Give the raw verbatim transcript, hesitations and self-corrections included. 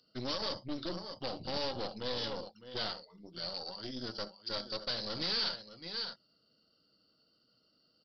ถึงแม้ว่ามึงก็บอกพ่อบอกแม่บอกอย่างหมดแล้วว่าเฮ้ยจะจะจะแต่งแล้วเนี่ยแล้วเนี่ย